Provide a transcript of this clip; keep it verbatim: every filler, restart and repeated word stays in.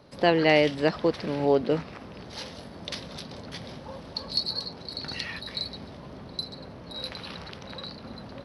Оставляет заход в воду.